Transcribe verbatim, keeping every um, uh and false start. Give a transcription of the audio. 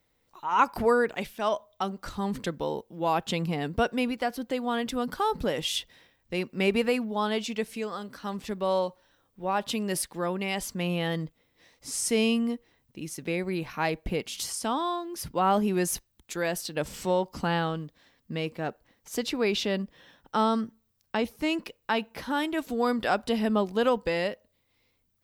awkward. I felt uncomfortable watching him, but maybe that's what they wanted to accomplish. They maybe they wanted you to feel uncomfortable watching this grown-ass man sing these very high-pitched songs while he was dressed in a full clown makeup situation. Um, I think I kind of warmed up to him a little bit